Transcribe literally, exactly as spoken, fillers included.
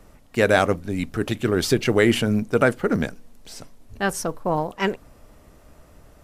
get out of the particular situation that I've put them in. So. That's so cool. And